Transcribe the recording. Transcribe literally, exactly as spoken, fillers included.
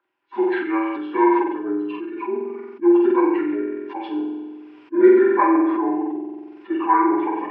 Faut que tu laves tes stocks, faut que tu mettes des trucs et tout. Donc t'es pas obligé de payer, forcément. Mais t'es pas non plus en repos. T'es quand même en train de